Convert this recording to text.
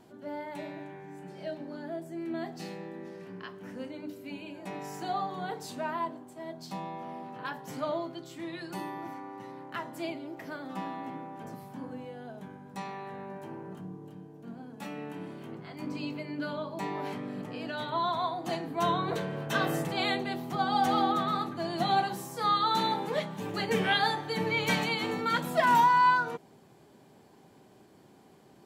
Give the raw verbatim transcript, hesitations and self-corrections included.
best, it wasn't much. I couldn't feel, so I tried to touch. I've told the truth, I didn't come to fool you. And even though it all went wrong, I'll stand before the Lord of Song with nothing in my tongue.